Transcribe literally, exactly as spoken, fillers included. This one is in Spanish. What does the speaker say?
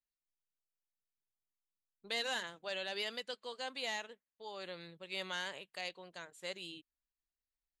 ¿Verdad? Bueno, la vida me tocó cambiar por, mm, porque mi mamá eh, cae con cáncer y